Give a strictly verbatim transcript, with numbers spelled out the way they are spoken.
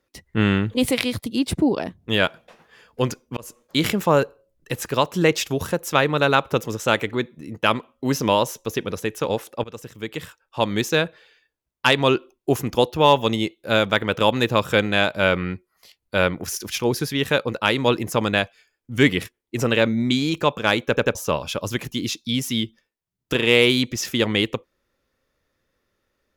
mm. sich richtig einspuren. Ja. Und was ich im Fall jetzt gerade letzte Woche zweimal erlebt habe, muss ich sagen, gut, in diesem Ausmaß passiert mir das nicht so oft, aber dass ich wirklich haben müssen, einmal auf dem Trottoir, wo ich äh, wegen einem Tram nicht können, ähm, ähm, auf, auf die Strasse ausweichen und einmal in so einem, wirklich, in so einer mega breiten Passage. Also wirklich, die ist easy drei bis vier Meter